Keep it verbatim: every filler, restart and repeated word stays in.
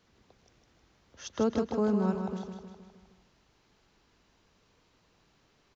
что такое маркус